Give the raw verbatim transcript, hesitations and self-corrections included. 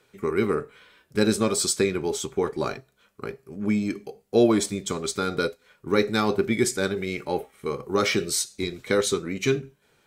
river, that is not a sustainable support line, right? We always need to understand that right now the biggest enemy of uh, Russians in Kherson region